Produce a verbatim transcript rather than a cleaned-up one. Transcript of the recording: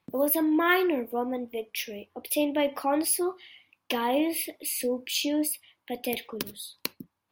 It was a minor Roman victory obtained by consul Gaius Sulpicius Paterculus.